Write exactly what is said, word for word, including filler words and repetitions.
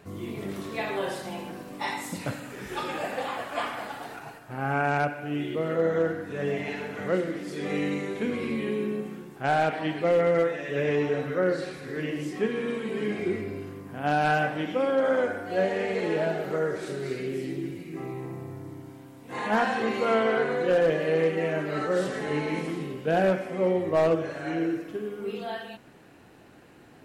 You got a listening test. Happy birthday anniversary to you. Happy birthday anniversary to you. Happy birthday anniversary. Happy birthday anniversary. Bethel loves you too. We love you.